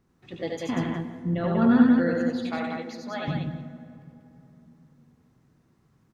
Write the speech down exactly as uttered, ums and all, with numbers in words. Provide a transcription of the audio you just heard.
After the tenth, no one on earth has tried to explain.